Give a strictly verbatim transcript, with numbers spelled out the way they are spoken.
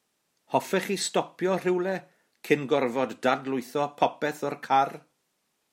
Hoffech chi stopio rhywle cyn gorfod dadlwytho popeth o'r car?